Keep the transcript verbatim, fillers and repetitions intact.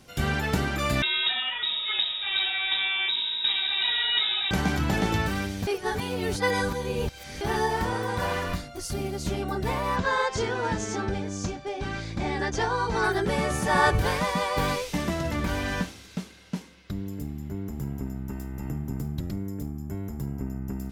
The sweetest dream will never do. I still miss you, babe, and I don't wanna miss a thing.